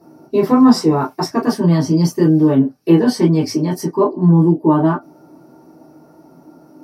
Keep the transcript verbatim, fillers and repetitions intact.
Informazioa askatasunean sinesten duen edozeinek sinatzeko modukoa da.